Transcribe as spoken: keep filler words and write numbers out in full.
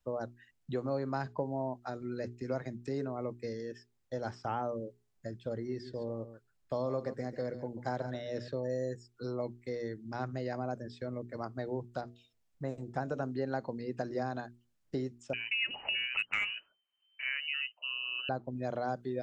probar. Yo me voy más como al estilo argentino, a lo que es el asado, el chorizo, todo lo que tenga que ver con carne, eso es lo que más me llama la atención, lo que más me gusta. Me encanta también la comida italiana, pizza, la comida rápida.